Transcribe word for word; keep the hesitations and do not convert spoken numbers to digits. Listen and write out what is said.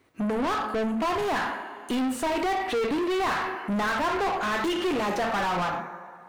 ᱱᱚᱣᱟ ᱠᱳᱢᱯᱟᱱᱤᱭᱟᱜ insider trading ᱨᱮᱭᱟᱜ ᱱᱟᱜᱟᱢ ᱫᱚ ᱟᱹᱰᱤ ᱜᱮ ᱞᱟᱡᱟᱯᱟᱲᱟᱣᱟᱱ ᱾